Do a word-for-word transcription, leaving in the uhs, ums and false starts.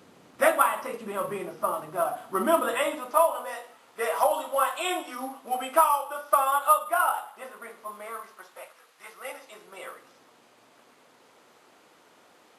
That's why it takes you to him being the Son of God. Remember, the angel told him that that Holy One in you will be called the Son of God. This is written from Mary's perspective. This lineage is Mary's.